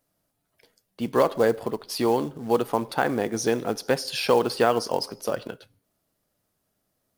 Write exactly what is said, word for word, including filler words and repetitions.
Die Broadway-Produktion wurde vom Time Magazine als beste Show des Jahres ausgezeichnet.